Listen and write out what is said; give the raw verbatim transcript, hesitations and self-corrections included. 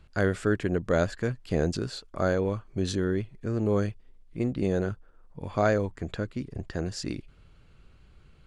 I refer to Nebraska, Kansas, Iowa, Missouri, Illinois, Indiana, Ohio, Kentucky, and Tennessee.